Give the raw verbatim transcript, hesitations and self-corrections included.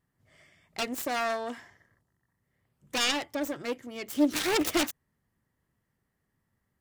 And so that doesn't make me a teen podcast.